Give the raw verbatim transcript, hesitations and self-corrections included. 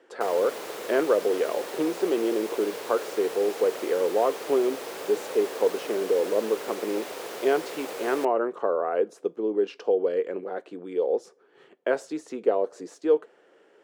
Tower, and Rebel Yell. King's Dominion included park staples like the Arrow Log Flume, this case called the Shenandoah Lumber Company, antique and modern car rides, the Blue Ridge Tollway, and Wacky Wheels, S D C Galaxy Steel